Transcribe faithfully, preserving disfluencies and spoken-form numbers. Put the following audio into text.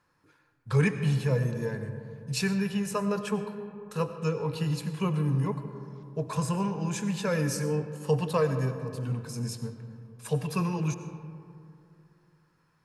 Garip bir hikayeydi yani. İçerindeki insanlar çok tatlı, okey, hiçbir problemim yok. O kasabanın oluşum hikayesi, o Faputa'ydı diye hatırlıyorum kızın ismi. Faputa'nın oluş